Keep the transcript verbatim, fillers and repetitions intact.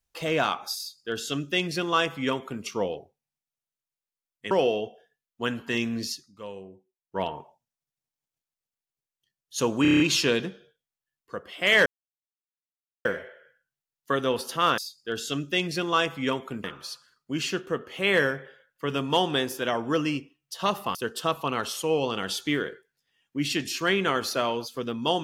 chaos. There's some things in life you don't control. Control when things go wrong. So we should prepare for those times. There's some things in life you don't control. We should prepare for the moments that are really tough on us. They're tough on our soul and our spirit. We should train ourselves for the moment